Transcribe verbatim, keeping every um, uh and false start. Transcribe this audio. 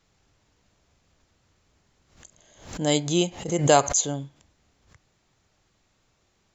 найди редакцию